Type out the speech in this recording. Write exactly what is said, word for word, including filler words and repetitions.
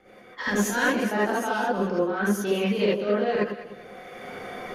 Hassan está casada con Tomás, quien es director de